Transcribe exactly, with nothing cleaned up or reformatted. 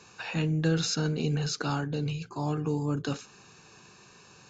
Henderson in his garden, he called over the